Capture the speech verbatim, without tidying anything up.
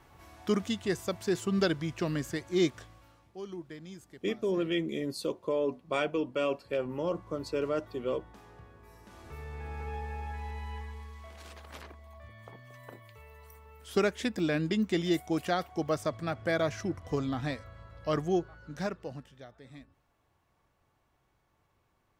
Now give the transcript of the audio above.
तुर्की के सबसे सुंदर बीचों में से एक ओलू डेनिज के People living in so-called Bible Belt have more conservative सुरक्षित लैंडिंग के लिए कोचाक को बस अपना पैराशूट खोलना है और वो घर पहुंच जाते हैं।